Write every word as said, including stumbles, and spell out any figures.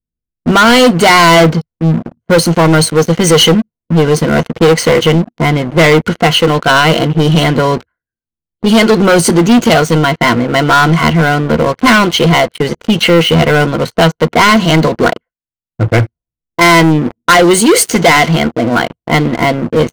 My dad, first and foremost, was a physician. He was an orthopedic surgeon and a very professional guy, and he handled he handled most of the details in my family. My mom had her own little account. She had she was a teacher. She had her own little stuff, but Dad handled life. Okay. And I was used to Dad handling life, and and it,